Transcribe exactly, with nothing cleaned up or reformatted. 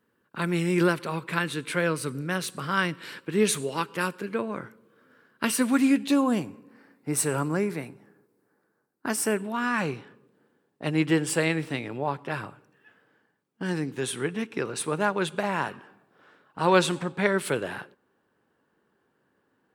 I mean, he left all kinds of trails of mess behind, but he just walked out the door. I said, what are you doing? He said, I'm leaving. I said, why? And he didn't say anything and walked out. I think this is ridiculous. Well, that was bad. I wasn't prepared for that.